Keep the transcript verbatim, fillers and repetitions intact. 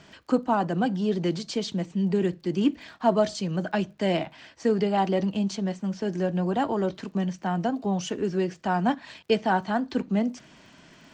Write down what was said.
Köp adama Girdeci çeşmesini döretdi diýip habarçymyz aýtdy. Söwdegärleriň ençemesiniň sözlerine görä olar Türkmenistandan goňşy Özbegistana esasan türkmen